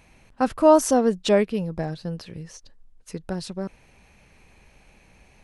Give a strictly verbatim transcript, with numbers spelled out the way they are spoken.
Of course I was joking about interest, said Butterwell.